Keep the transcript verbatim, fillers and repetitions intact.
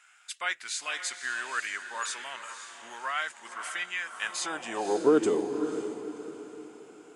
Despite the slight superiority of Barcelona, who arrived with Rafinha and Sergio Roberto.